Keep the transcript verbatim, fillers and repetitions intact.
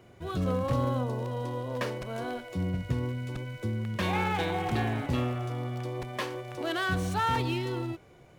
was over. Yeah. When I saw you